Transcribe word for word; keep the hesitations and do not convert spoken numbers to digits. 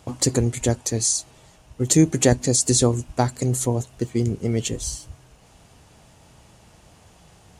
Opticon projectors, where two projectors dissolve back and forth between images.